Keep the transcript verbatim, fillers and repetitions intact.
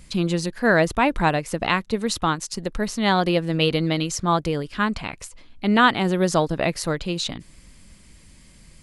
Changes occur as byproducts of active response to the personality of the mate in many small daily contexts, and not as a result of exhortation.